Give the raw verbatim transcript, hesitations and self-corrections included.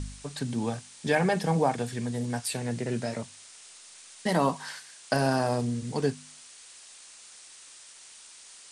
tutte e due. Generalmente non guardo film di animazione, a dire il vero, però ehm, ho detto